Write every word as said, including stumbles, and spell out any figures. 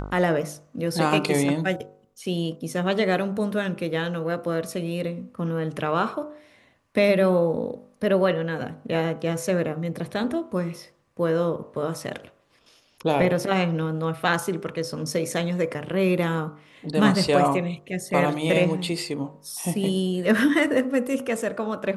a la vez. Yo sé Ah, que qué quizás bien. vaya, sí, quizás va a llegar a un punto en el que ya no voy a poder seguir con lo del trabajo, pero, pero bueno, nada, ya, ya se verá. Mientras tanto, pues puedo, puedo hacerlo. Pero, Claro, ¿sabes? No, no es fácil porque son seis años de carrera, más después demasiado. tienes que Para hacer mí es tres, muchísimo. sí, después tienes que hacer como tres